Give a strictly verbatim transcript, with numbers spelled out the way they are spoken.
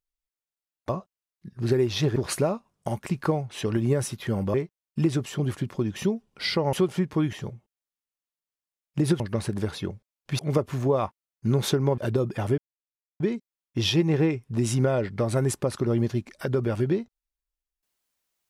Vous allez gérer pour cela en cliquant sur le lien situé en bas les options du flux de production, change de flux de production. Les options dans cette version, puisqu'on va pouvoir non seulement Adobe R V B, générer des images dans un espace colorimétrique Adobe R V B,